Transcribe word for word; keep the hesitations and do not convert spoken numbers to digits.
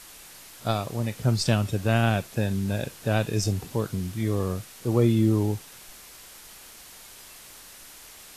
uh, when it comes down to that, then that, that is important. Your the way you